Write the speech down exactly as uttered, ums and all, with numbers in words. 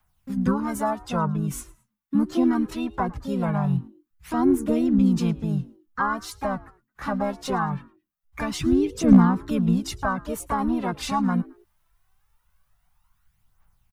दो हज़ार चौबीस मुख्यमंत्री पद की लड़ाई, फंस गई बीजेपी। आज तक खबर चार। कश्मीर चुनाव के बीच पाकिस्तानी रक्षा मंत्री